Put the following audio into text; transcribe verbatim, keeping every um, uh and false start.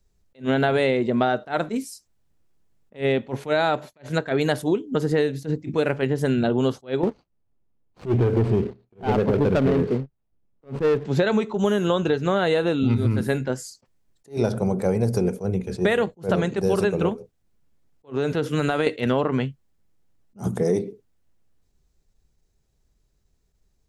en una nave llamada TARDIS. Eh, por fuera pues, parece una cabina azul. No sé si has visto ese tipo de referencias en algunos juegos. Sí, creo que sí. Creo ah, que pues justamente. Entonces, pues era muy común en Londres, ¿no? Allá de los uh-huh. sesentas. Sí, las como cabinas telefónicas. Sí. Pero justamente Pero por dentro, color. por dentro es una nave enorme. Ok.